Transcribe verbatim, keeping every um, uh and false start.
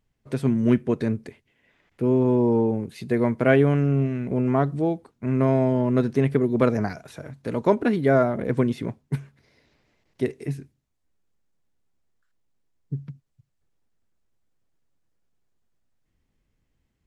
Estos son muy potentes. Tú, si te compras un, un MacBook, no, no te tienes que preocupar de nada. O sea, te lo compras y ya es buenísimo. Que es,